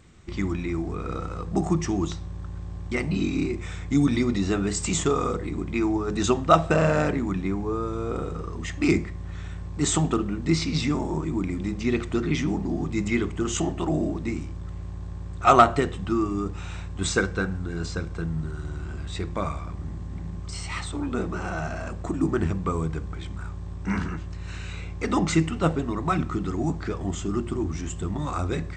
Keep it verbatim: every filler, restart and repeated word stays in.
كيوليو بوكو تشوز، يعني يوليو دي زانفستيسور، يوليو دي زوم دافير، يوليو واش بيك دي سونتر دو ديسيزيون، يوليو دي ديريكتور ريجيونو، دي ديريكتور سونترو، دي على تيت دو دو سيرتان سيرتان سي با حصل ما كل من هب ودب جماعه. Et donc c'est tout à fait normal que دروك on se retrouve justement avec